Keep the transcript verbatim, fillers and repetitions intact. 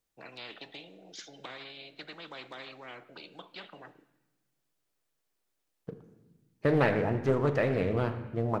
Anh nghe cái tiếng sân bay, cái tiếng máy bay bay qua cũng bị mất giấc không anh? Cái này thì anh chưa có trải nghiệm ha, nhưng mà